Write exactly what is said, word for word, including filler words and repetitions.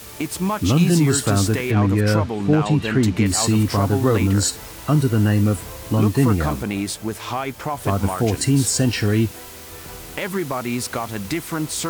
It's much London easier was founded to stay in out the year of trouble forty-three now B C by the Romans later. Under the name of Londinium. Look for companies with high profit by the margins. fourteenth century, everybody's got a different